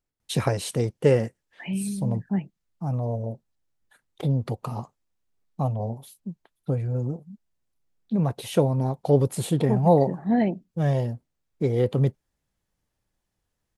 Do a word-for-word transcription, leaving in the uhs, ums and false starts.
支配していて、へえ、その、はい。あの、金とか、あの、そういう、まあ、希少な鉱物資好物、源を、はい。えーえーと、み